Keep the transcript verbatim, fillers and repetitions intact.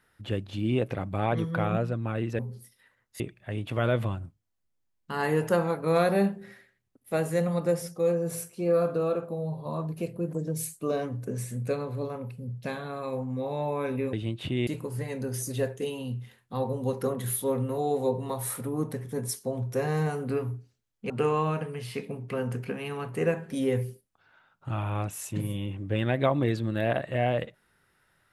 Dia a dia, trabalho, casa, Uhum. mas é- a gente vai levando. Ah, eu estava agora fazendo uma das coisas que eu adoro como hobby, que é cuidar das plantas. Então, eu vou lá no quintal, A molho, gente, fico vendo se já tem algum botão de flor novo, alguma fruta que está despontando. Eu adoro mexer com planta, para mim é uma terapia. ah, sim, bem legal mesmo, né? É,